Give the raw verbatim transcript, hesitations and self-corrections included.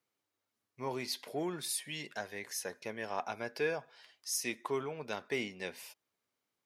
Maurice Proulx suit avec sa caméra amateur ces colons d'un pays neuf.